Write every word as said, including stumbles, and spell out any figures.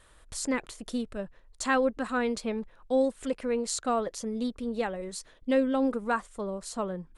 snapped the keeper, towered behind him, all flickering scarlets and leaping yellows, no longer wrathful or sullen.